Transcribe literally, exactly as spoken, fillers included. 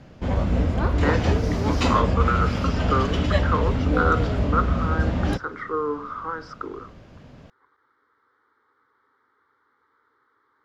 was also an assistant coach at Mannheim Central High School.